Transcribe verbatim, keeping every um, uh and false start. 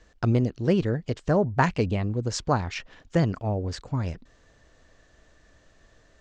A minute later, it fell back again with a splash. Then all was quiet.